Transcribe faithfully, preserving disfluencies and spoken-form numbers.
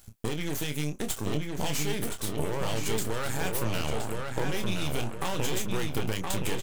Maybe you're thinking, it's cool, maybe you're I'll shave it, or I'll just wear a hat from now on. Or maybe even, I'll just break the bank to get